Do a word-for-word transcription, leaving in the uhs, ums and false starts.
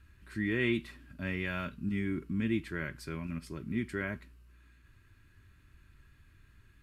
create a uh, new MIDI track. So I'm going to select new track.